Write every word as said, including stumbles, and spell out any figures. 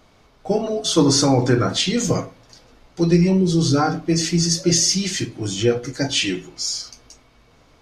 Como solução alternativa, poderíamos usar perfis específicos de aplicativos.